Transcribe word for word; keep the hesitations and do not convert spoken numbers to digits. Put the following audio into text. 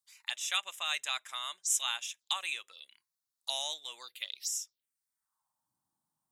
at shopify.com slash audioboom, all lowercase.